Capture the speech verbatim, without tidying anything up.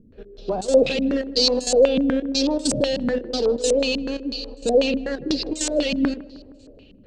وأوحينا إلى أم موسى الأرض فإذا بشارهم